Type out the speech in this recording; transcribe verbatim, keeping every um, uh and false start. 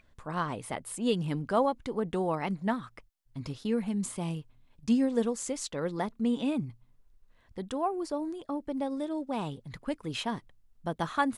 surprise at seeing him go up to a door and knock, and to hear him say, "Dear little sister, let me in." The door was only opened a little way and quickly shut, but the huntsman